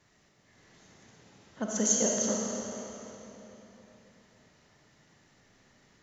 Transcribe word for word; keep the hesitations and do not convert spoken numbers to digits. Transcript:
отсосется